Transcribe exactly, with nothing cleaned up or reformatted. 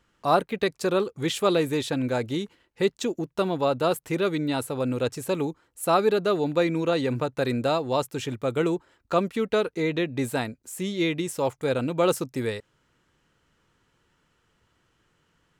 Architectural ವಿಶ್ವಲೈಝೇಷನ್ಗಾಗಿ ಹೆಚ್ಚು ಉತ್ತಮವಾದ ಸ್ಥಿರವಿನ್ಯಾಸವನ್ನು ರಚಿಸಲು ಸಾವಿರದ ಒಂಬೈನೂರ ಎಂಬತ್ತರಿಂದ ವಾಸ್ತುಶಿಲ್ಪಗಳು computer aided design CAD software ಅನ್ನು ಬಳಸುತ್ತಿವೆ.